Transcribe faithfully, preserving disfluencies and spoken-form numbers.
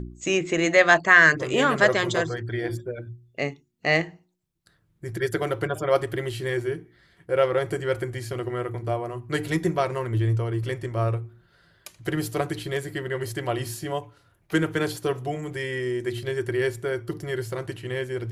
Sì, si rideva tanto. Non Io viene infatti a un raccontato certo... di Trieste. Eh, eh? Di Trieste quando appena sono arrivati i primi cinesi. Era veramente divertentissimo come lo raccontavano. No, i clienti in bar, non i miei genitori, i clienti in bar. I primi ristoranti cinesi che venivano visti malissimo. Appena appena c'è stato il boom di- dei cinesi a Trieste, tutti nei ristoranti cinesi era